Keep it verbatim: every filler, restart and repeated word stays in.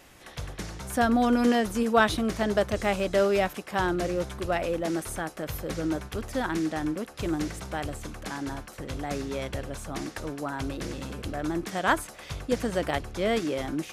ሰሞኑን እዚህ ዋሽንግተን በተካሄደው የአፍሪካ መሪዎች ጉባኤ ለመሳተፍ በመጡት አንዳንዶች የመንግስት ባለስልጣናት ላይ የደረሰውን ቅዋሜ በመንተራስ የተዘጋጀ